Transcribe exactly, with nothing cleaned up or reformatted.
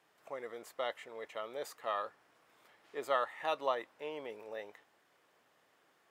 point of inspection, which on this car is our headlight aiming link.